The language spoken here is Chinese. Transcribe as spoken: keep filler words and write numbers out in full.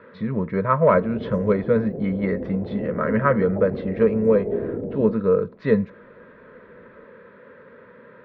其实我觉得他后来就是成为算是爷爷经纪人嘛，因为他原本其实就因为做这个建筑